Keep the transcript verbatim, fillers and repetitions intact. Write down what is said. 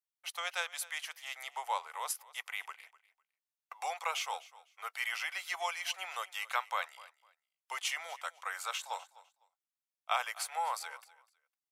что это обеспечит ей небывалый рост и прибыли. Бум прошел, но пережили его лишь немногие компании. Почему так произошло? Алекс Моазет,